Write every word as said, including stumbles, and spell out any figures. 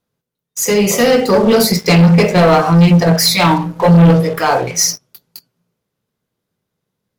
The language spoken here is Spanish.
Se dice de todos los sistemas que trabajan en tracción, como los de cables.